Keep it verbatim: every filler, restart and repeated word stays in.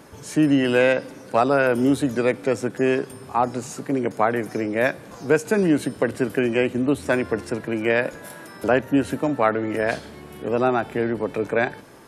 சிடியில் பல மியூசிக் டைரக்டர்ஸுக்கு ஆர்டிஸ்ட்டுக்கு நீங்கள் பாடியிருக்கிறீங்க. Western music படிச்சிருக்கிறீங்க, Hindustani படிச்சிருக்கிறீங்க, light மியூசிக்கும் பாடுவீங்க. இதெல்லாம் நான் கேள்விப்பட்டிருக்கிறேன்.